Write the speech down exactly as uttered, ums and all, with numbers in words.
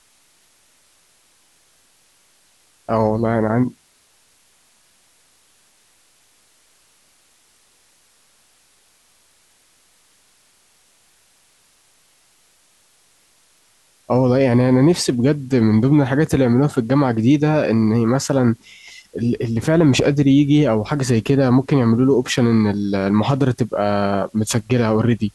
اه والله انا عندي. اه والله يعني انا نفسي بجد من ضمن الحاجات اللي يعملوها في الجامعه جديده ان مثلا ال- اللي فعلا مش قادر يجي او حاجه زي كده ممكن يعملوا له اوبشن ان ال- المحاضره تبقى متسجله اوريدي.